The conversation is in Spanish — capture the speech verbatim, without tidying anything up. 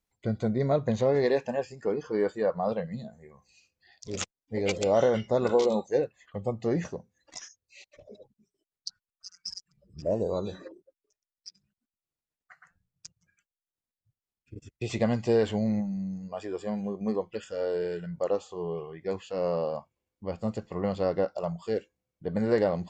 Te entendí mal, pensaba que querías tener cinco hijos y yo decía, madre mía, digo, digo, digo, se va a reventar la pobre mujer con tanto hijo. Vale, vale. Físicamente es un- una situación muy, muy compleja el embarazo y causa bastantes problemas a, ca- a la mujer. Depende de cada mujer.